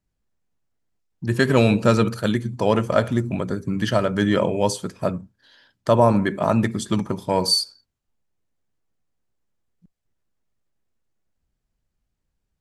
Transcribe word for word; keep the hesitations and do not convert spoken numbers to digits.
دي فكرة ممتازة بتخليك تطوري في أكلك وما تعتمديش على فيديو أو وصفة حد. طبعا بيبقى عندك أسلوبك الخاص.